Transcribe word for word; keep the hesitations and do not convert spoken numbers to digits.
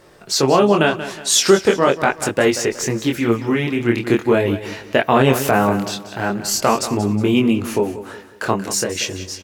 So I want to strip it right back to basics and give you a really, really good way that I have found um, starts more meaningful conversations.